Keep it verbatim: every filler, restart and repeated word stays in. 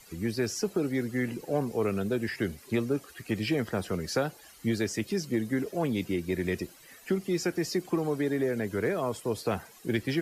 yüzde sıfır virgül on oranında düştü. Yıllık tüketici enflasyonu ise yüzde sekiz virgül on yediye geriledi. Türkiye İstatistik Kurumu verilerine göre Ağustos'ta üretici